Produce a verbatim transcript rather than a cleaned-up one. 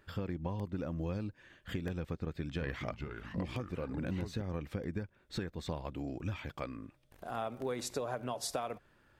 بعض الأموال خلال فترة الجائحة، محذرا من أن سعر الفائدة سيتصاعد لاحقا. Um, we still have not started